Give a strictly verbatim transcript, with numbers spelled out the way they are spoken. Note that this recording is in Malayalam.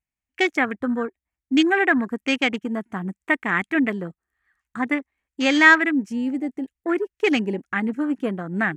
ക്കൽ ചവിട്ടുമ്പോൾ നിങ്ങളുടെ മുഖത്തേക്കടിക്കുന്ന തണുത്ത കാറ്റുണ്ടല്ലോ, അത് എല്ലാവരും ജീവിതത്തിൽ ഒരിക്കലെങ്കിലും അനുഭവിക്കേണ്ട ഒന്നാണ്.